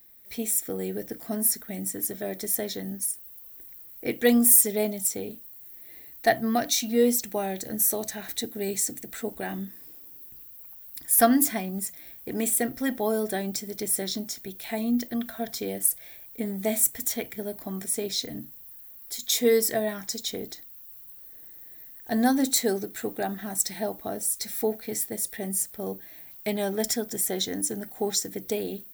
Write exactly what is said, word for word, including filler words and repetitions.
peacefully with the consequences of our decisions. It brings serenity, that much used word and sought after grace of the programme. Sometimes it may simply boil down to the decision to be kind and courteous in this particular conversation, to choose our attitude. Another tool the programme has to help us to focus this principle in our little decisions in the course of a day